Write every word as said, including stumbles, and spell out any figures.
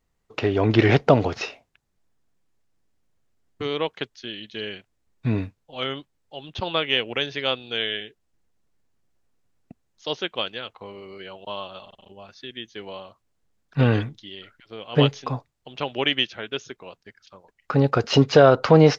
이렇게 연기를 했던 거지. 그렇겠지. 이제 음, 얼, 엄청나게 오랜 시간을 썼을 거 아니야? 그 영화와 시리즈와 그런 음, 연기에. 그래서 아마 진, 그러니까, 엄청 몰입이 잘 됐을 것 같아, 그 상황이. 그러니까 진짜 토니